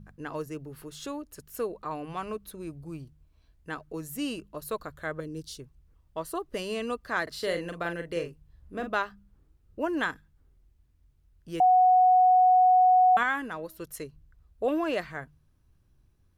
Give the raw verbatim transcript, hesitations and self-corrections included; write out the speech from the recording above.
na ozebufosho tetew ahoma no to egui na ozi oso kakraba nechi oso penyen no ka che ne ba no de meba wona ye mara na wosote wo ho ye ha